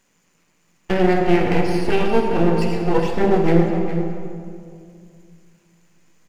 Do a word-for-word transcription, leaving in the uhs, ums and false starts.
Servus, kann man sich vorstellen,